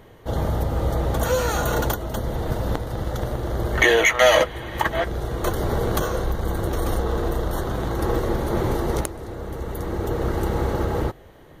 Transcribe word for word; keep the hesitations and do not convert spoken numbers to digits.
Yes, ma'am.